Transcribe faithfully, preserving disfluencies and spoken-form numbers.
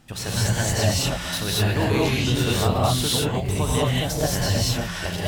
Sur cette installation, souhaitons l'origine de ce drame selon les premières constatations.